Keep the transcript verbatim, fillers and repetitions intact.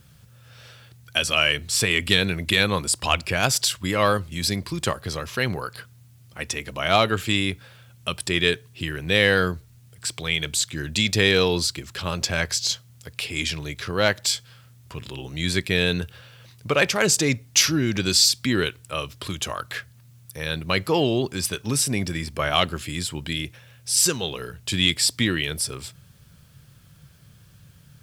As I say again and again on this podcast, we are using Plutarch as our framework. I take a biography, update it here and there, explain obscure details, give context, occasionally correct, put a little music in, but I try to stay true to the spirit of Plutarch. And my goal is that listening to these biographies will be similar to the experience of